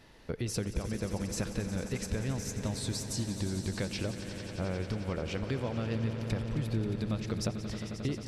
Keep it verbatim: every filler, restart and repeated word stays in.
Et ça lui permet d'avoir une certaine expérience dans ce style de, de catch là. Euh, donc voilà, j'aimerais voir Marie-Aimée faire plus de, de matchs comme ça. Et